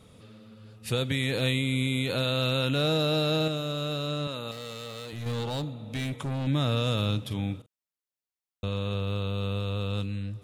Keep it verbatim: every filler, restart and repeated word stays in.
فبأي آلاء ربكما تكذبان